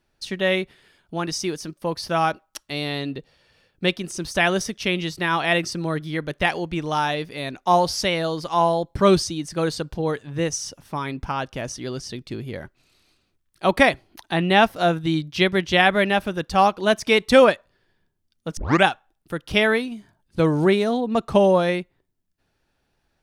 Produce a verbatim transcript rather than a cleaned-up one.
yesterday. Wanted to see what some folks thought, and making some stylistic changes now, adding some more gear, but that will be live, and all sales, all proceeds go to support this fine podcast that you're listening to here. Okay, enough of the jibber-jabber, enough of the talk. Let's get to it. Let's put it up for Kerry, the real McCoy.